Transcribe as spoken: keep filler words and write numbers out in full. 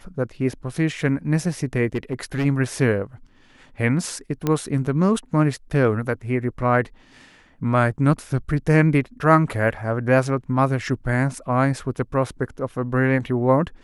that his position necessitated extreme reserve. Hence, it was in the most modest tone that he replied, "Might not the pretended drunkard have dazzled Mother Chupin's eyes with the prospect of a brilliant reward?